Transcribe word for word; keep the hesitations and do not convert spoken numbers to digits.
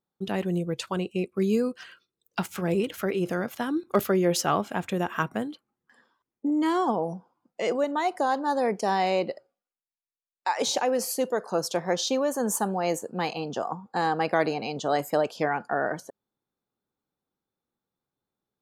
died when you were twenty-eight. Were you afraid for either of them or for yourself after that happened? No. When my godmother died, I, I was super close to her. She was in some ways my angel, uh, my guardian angel, I feel like, here on earth.